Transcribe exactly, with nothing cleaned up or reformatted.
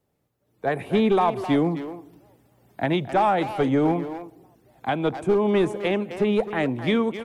that he loves you and he died for you, and the tomb is empty and you